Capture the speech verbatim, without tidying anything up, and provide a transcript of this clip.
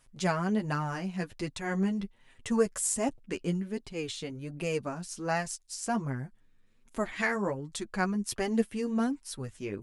John and I have determined to accept the invitation you gave us last summer for Harold to come and spend a few months with you.